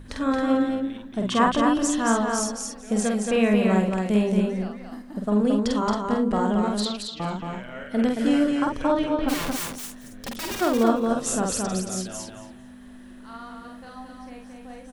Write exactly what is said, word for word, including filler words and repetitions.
Time, a Japanese house, is a fairy-like thing, with only top and bottom of straw, and a few upholding puffs to keep a look of substance.